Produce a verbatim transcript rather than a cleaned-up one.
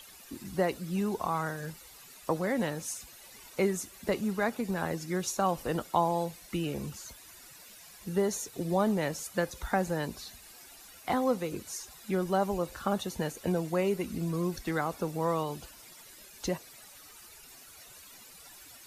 that you are awareness is that you recognize yourself in all beings. This oneness that's present elevates your level of consciousness and the way that you move throughout the world to